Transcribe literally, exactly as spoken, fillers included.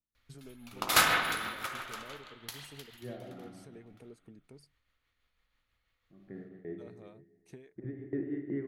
Es un embole de madre, porque justo se le, Ya, uno se le juntan los culitos. ok, ok. Ajá. Que, Y, y- y-